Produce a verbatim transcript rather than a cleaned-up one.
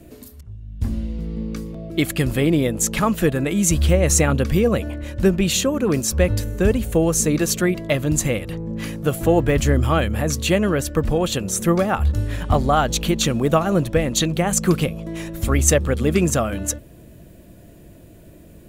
If convenience, comfort and easy care sound appealing, then be sure to inspect thirty-four Cedar Street, Evans Head. The four-bedroom home has generous proportions throughout, a large kitchen with island bench and gas cooking, three separate living zones,